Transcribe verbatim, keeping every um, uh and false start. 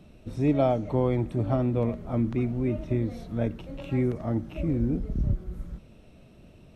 Mozilla going to handle ambiguities like Q and Q?